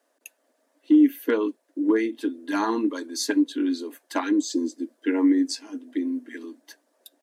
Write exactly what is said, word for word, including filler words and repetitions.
He felt weighted down by the centuries of time since the pyramids had been built.